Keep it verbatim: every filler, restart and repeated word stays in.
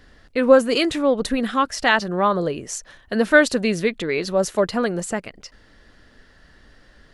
It was the interval between Hochstadt and Ramillies, and the first of these victories was foretelling the second.